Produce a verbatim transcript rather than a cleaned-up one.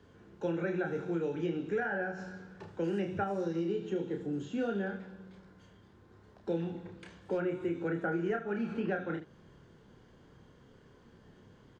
con reglas de juego bien claras, con un Estado de Derecho que funciona, con, con, este, con estabilidad política, con